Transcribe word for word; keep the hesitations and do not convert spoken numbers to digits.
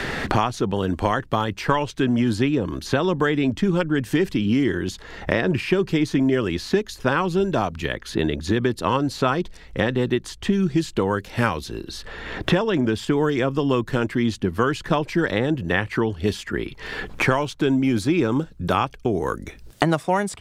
Possible in part by Charleston Museum, celebrating two hundred fifty years and showcasing nearly six thousand objects in exhibits on site and at its two historic houses, telling the story of the Lowcountry's diverse culture and natural history. charleston museum dot org. And the Florence